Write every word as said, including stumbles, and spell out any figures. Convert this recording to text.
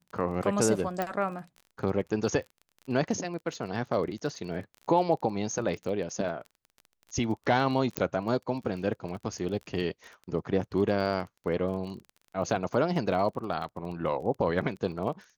Correcto, cómo se funda Roma. Correcto, entonces no es que sea mi personaje favorito, sino es cómo comienza la historia. O sea, si buscamos y tratamos de comprender cómo es posible que dos criaturas fueron, o sea, no fueron engendrados por, la, por un lobo, pues obviamente no,